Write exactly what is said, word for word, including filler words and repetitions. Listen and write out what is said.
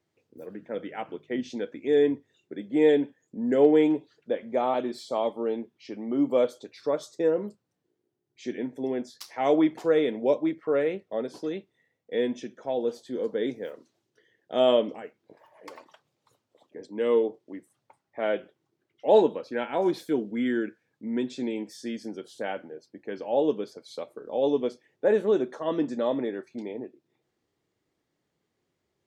That'll be kind of the application at the end. But again, knowing that God is sovereign should move us to trust Him, should influence how we pray and what we pray, honestly, and should call us to obey Him. Um, I, you guys know we've had, all of us, you know, I always feel weird mentioning seasons of sadness because all of us have suffered. All of us, that is really the common denominator of humanity.